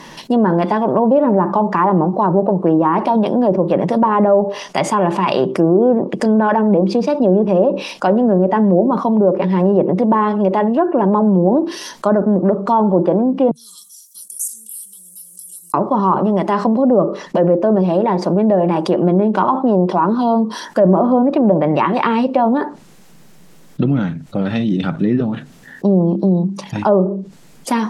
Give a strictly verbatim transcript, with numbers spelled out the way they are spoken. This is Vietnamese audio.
Nhưng mà người ta cũng đâu biết rằng là con cái là món quà vô cùng quý giá cho những người thuộc giới tính thứ ba đâu. Tại sao là phải cứ cân đo đong đếm suy xét nhiều như thế? Có những người người ta muốn mà không được, chẳng hạn như giới tính thứ ba, người ta rất là mong muốn có được một đứa con của chính riêng máu của họ, nhưng người ta không có được. Bởi vì tôi mới thấy là sống trên đời này kiểu mình nên có óc nhìn thoáng hơn, cởi mở hơn, nói chung đừng đánh giá với ai hết trơn á. Đúng rồi, tôi thấy gì hợp lý luôn á. Ừ, ừ, ừ. Sao?